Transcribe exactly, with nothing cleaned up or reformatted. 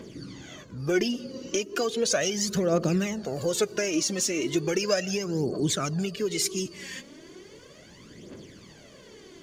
बड़ी एक का उसमें साइज़ थोड़ा कम है, तो हो सकता है इसमें से जो बड़ी वाली है वो उस आदमी की हो जिसकी